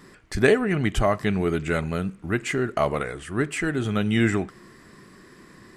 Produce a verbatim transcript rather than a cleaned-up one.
Today we're going to be talking with a gentleman, Richard Alvarez. Richard is an unusual